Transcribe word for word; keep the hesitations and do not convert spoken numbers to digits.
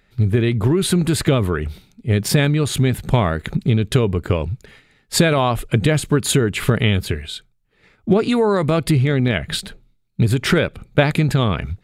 that a gruesome discovery at Samuel Smith Park in Etobicoke set off a desperate search for answers. What you are about to hear next is a trip back in time